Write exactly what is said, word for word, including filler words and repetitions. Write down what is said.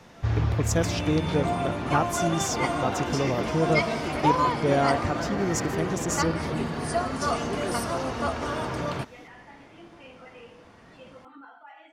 im Prozess stehenden Nazis und Nazi-Kollaborateure in der Kantine des Gefängnisses sind.